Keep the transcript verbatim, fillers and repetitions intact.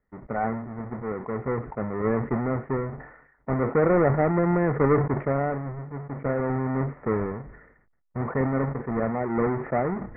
trans, ese tipo de cosas, cuando voy al gimnasio, cuando estoy relajándome, suelo escuchar, escuchar un, este, un género que se llama lo-fi.